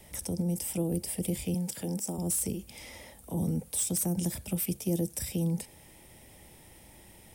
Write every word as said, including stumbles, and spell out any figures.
und mit Freude für die Kinder können ansehen. Und schlussendlich profitieren die Kinder.